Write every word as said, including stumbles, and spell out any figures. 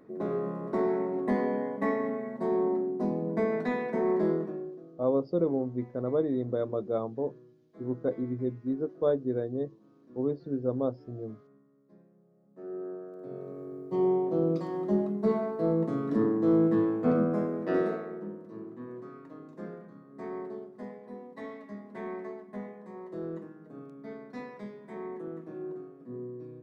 Aba basore bumvikana baririmba aya magambo "Ibuka ibihe byiza twagiranye, wowe subiza amaso inyuma".